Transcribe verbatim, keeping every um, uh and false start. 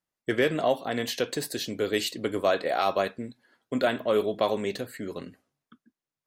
Wir werden auch einen statistischen Bericht über Gewalt erarbeiten und ein Eurobarometer führen.